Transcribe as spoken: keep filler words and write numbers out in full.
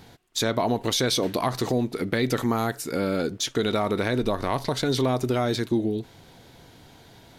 Ze hebben allemaal processen op de achtergrond beter gemaakt. Uh, ze kunnen daardoor de hele dag de hartslagsensor laten draaien, zegt Google.